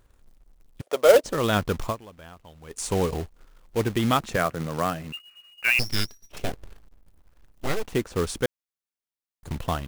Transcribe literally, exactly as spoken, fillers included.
If the birds are allowed to puddle about on wet soil, or to be much out in the rain, they get chap. Where ticks are especially complain.